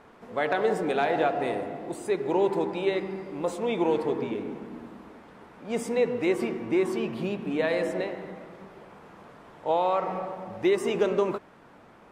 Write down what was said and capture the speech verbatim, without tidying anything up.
Vitamins मिलाए जाते हैं, उससे ग्रोथ होती है, मसनूई ग्रोथ होती है। इसने देसी देसी घी पिया है इसने, और देसी गंदम